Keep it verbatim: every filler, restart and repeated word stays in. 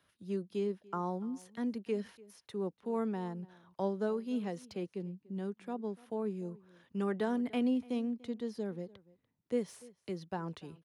You give alms and gifts to a poor man, although he has taken no trouble for you, nor done anything to deserve it. This is bounty.